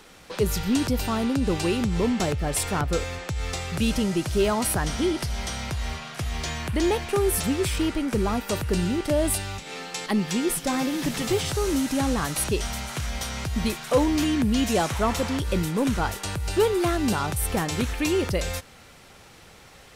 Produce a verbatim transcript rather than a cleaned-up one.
is redefining the way Mumbaikars travel. Beating the chaos and heat, the metro is reshaping the life of commuters and restyling the traditional media landscape. The only media property in Mumbai where landmarks can be created.